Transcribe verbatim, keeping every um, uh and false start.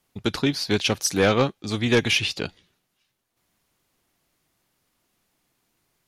und Betriebswirtschaftslehre sowie der Geschichte.